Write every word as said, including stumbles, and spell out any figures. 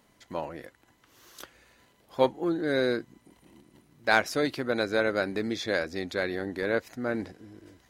واقعیه. خب اون درسایی که به نظر بنده میشه از این جریان گرفت، من